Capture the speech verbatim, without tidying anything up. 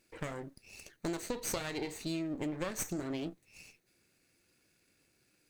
card. On the flip side, if you invest money